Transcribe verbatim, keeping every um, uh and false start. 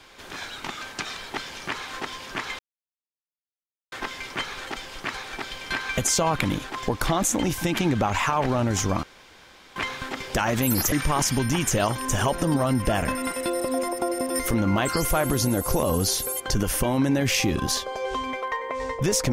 At Saucony, we're constantly thinking about how runners run, diving into every possible detail to help them run better. From the microfibers in their clothes to the foam in their shoes. This